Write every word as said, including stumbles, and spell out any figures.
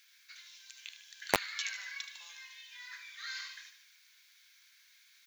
Как делают укол.